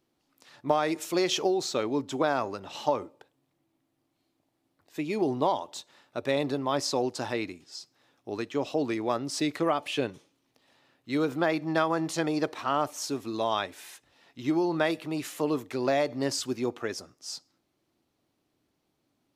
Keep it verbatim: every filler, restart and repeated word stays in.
My flesh also will dwell in hope. For you will not abandon my soul to Hades, or let your Holy One see corruption. You have made known to me the paths of life. You will make me full of gladness with your presence.